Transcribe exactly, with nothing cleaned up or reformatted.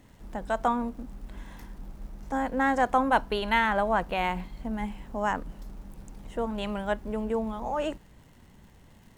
แต่ก็ต้องน่าจะต้องแบบปีหน้าแล้วว่ะแกใช่ไหมเพราะว่าช่วงนี้มันก็ยุ่งๆแล้วโอ้ย